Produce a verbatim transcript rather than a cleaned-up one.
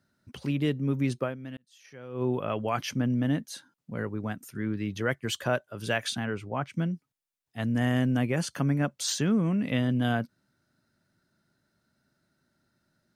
completed Movies by Minutes show, uh, Watchmen Minute, where we went through the director's cut of Zack Snyder's Watchmen. And then I guess coming up soon in uh,